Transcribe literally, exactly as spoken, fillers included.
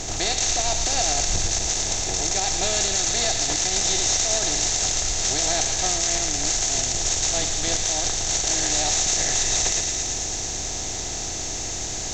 Bed stopped up. We got mud in our bit, and we can't get it started. We'll have to turn around and, and take the bit apart, clear it out.